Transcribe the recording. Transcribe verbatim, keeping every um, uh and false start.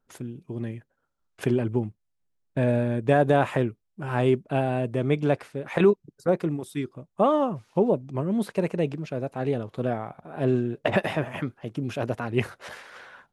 في الاغنيه، في الالبوم. آه ده ده حلو، هيبقى دامج لك في حلو بالنسبه لك الموسيقى. اه هو مروان موسى كده كده هيجيب مشاهدات عاليه، لو طلع قال هيجيب مشاهدات عاليه.